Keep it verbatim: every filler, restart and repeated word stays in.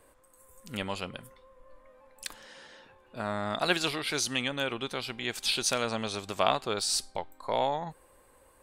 Nie możemy. E, ale widzę, że już jest zmienione erudyta, że bije w trzy cele zamiast w dwa. To jest spoko.